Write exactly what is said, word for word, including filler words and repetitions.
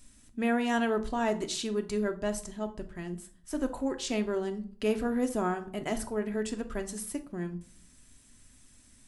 Mariana replied that she would do her best to help the prince, so the court chamberlain gave her his arm and escorted her to the prince's sick room.